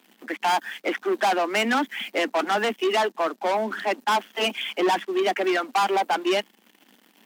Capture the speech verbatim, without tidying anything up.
que está escrutado menos, eh, por no decir Alcorcón, Getafe, en la subida que ha habido en Parla también.